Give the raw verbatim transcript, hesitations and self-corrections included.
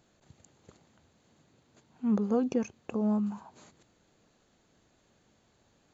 блогер тома